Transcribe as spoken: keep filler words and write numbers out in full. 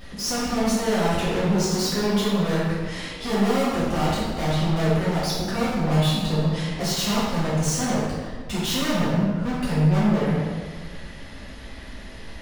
Sometimes thereafter, in his discouraging work, he allowed the thought that he might perhaps be called to Washington as chaplain of the Senate. To cheer him, who can wonder?